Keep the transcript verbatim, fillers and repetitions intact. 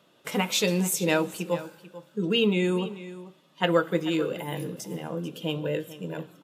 connections, you know, people who we knew had worked with you, and, you know, you came with, you know,